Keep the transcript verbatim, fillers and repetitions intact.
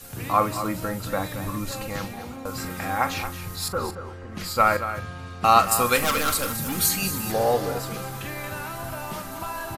Obviously brings back Bruce Campbell as Ash. So excited. Uh, so they have announced that Lucy Lawless